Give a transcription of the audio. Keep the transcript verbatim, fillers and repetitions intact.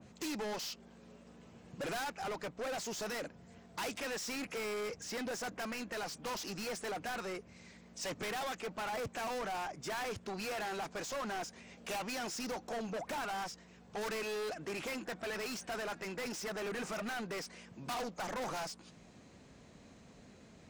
activos, ¿verdad?, a lo que pueda suceder. Hay que decir que siendo exactamente las dos y diez de la tarde, se esperaba que para esta hora ya estuvieran las personas que habían sido convocadas por el dirigente peledeísta de la tendencia de Leonel Fernández, Bauta Rojas,